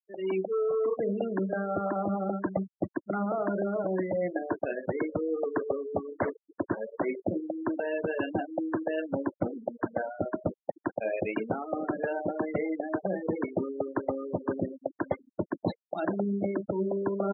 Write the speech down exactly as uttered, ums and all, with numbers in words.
హరి గోవింద నారాయణ హరి గోవింద హరి సుందర నంద ముకుంద హరి నారాయణ హరి గోవింద అన్ని పూల